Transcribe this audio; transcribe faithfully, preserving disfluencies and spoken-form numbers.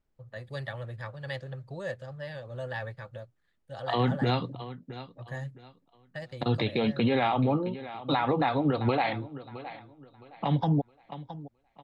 Tại quan trọng là việc học, năm nay tôi năm cuối rồi, tôi không thể nào lơ là việc học được, tôi ở lại ờ ở lại. được ờ được Ok, thế thì ờ có thì kiểu, vẻ kiểu như là ông muốn làm lúc nào cũng được, với lại ông không